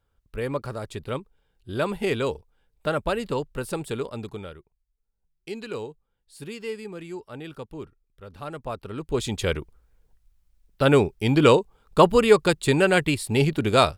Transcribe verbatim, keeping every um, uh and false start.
ప్రేమ కథా చిత్రం 'లమ్హే'లో తన పనితో ప్రశంసలు అందుకున్నారు. ఇందులో శ్రీదేవి మరియు అనిల్ కపూర్ ప్రధాన పాత్రలు పోషించారు. తను ఇందులో కపూర్ యొక్క చిన్ననాటి స్నేహితుడుగా.